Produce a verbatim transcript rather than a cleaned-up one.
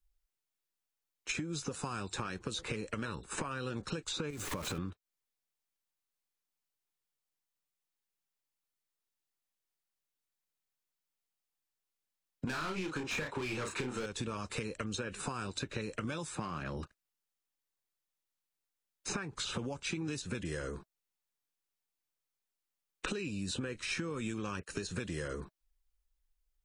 Choose the file type as K M L file and click Save button. Now you can check we have converted our K M Z file to K M L file. Thanks for watching this video. Please make sure you like this video.